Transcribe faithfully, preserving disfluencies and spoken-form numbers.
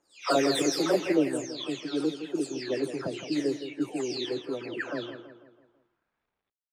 Para las personas chilenas, consiguió los títulos mundiales infantiles y juveniles sudamericanos.